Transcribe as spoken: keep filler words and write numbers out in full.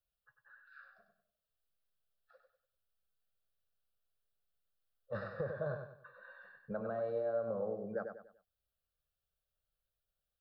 Năm nay ờ, mùa cũng gặp